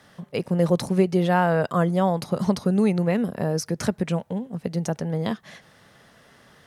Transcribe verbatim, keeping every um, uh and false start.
et qu'on ait retrouvé déjà euh, un lien entre, entre nous et nous-mêmes, euh, ce que très peu de gens ont, en fait, d'une certaine manière.